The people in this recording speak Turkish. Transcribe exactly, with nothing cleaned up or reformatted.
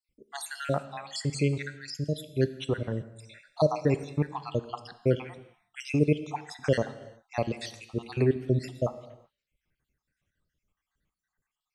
Mesela simgesine geçiyor yani. Hatta ekmek olarak böyle küçük bir politika yerleştiriyor. Böyle bir politika.